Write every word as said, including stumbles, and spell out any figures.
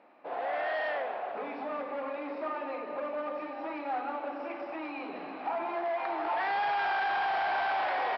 Please welcome a new signing from Argentina, number sixteen, Javier.